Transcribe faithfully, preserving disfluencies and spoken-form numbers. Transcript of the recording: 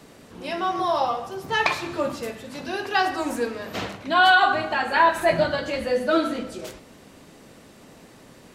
Nie, mamo, co tak krzykucie? Przecież do jutra zdążymy. No, wy ta zawsze go do ciebie zdążycie.